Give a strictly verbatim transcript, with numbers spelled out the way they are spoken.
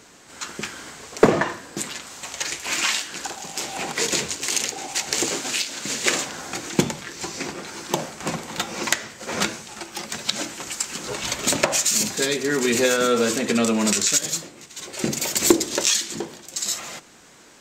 Okay, here we have, I think, another one of the same.